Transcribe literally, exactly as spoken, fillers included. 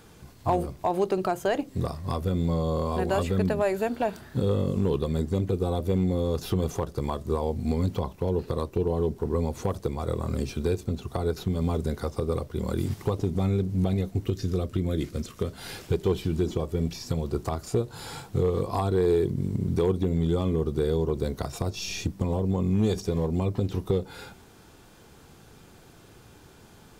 Au avem. avut încasări? Da, avem... Ne dați și câteva exemple? Uh, nu dăm exemple, dar avem uh, sume foarte mari. La momentul actual, operatorul are o problemă foarte mare la noi în județ, pentru că are sume mari de încasat de la primării. Toate banii, banii acum toți de la primării, pentru că pe toți județul avem sistemul de taxă, uh, are de ordinul milioanelor de euro de încasat și, până la urmă, nu este normal, pentru că